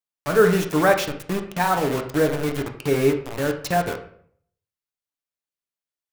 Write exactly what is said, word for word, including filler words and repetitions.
Under his direction, two cattle were driven into the cave and there tethered.